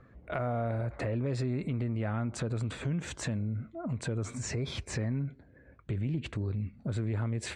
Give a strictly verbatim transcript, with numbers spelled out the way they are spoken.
äh, teilweise in den Jahren zweitausendfünfzehn und zweitausendsechzehn bewilligt wurden. Also wir haben jetzt